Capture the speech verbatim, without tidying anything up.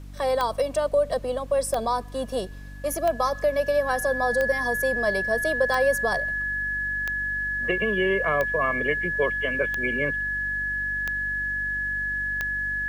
खिलाफ intra court अपीलों पर समाअत की थी। इसी पर बात करने के लिए हमारे साथ मौजूद हैं हसीब मलिक। हसीब, बताइए इस बारे। देखें, ये मिलिट्री कोर्ट्स के अंदर सिविलियंस